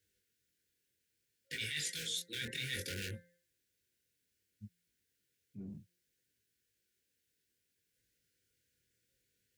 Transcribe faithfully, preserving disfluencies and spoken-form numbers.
Trigestos, no es trigesto, ¿no?